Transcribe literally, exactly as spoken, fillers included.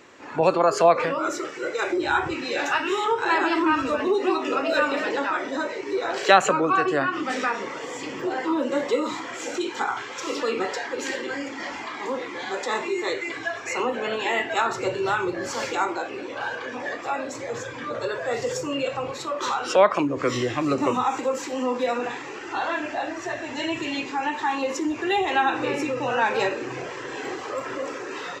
बहुत बड़ा शौक है। क्या सब बोलते थे आप? जो था कोई बच्चा बच्चा समझ में नहीं आया क्या उसके दिमाग में दूसरा क्या कर लिया। शौक हम लोग का भी है, हम लोग को हाथ को खून हो गया हमारा। खाना निकालने से देने के लिए खाना खाएंगे ऐसे निकले हैं ना, ऐसे फोन आ गया।